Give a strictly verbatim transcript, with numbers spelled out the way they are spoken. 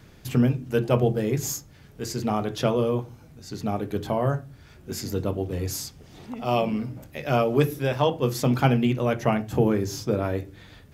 Instrument, the double bass. This is not a cello, this is not a guitar, this is a double bass. Um, uh, with the help of some kind of neat electronic toys that I